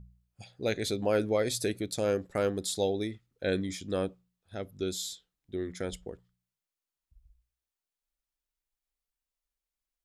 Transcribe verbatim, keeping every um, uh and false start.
like I said, my advice, take your time, prime it slowly, and you should not have this during transport.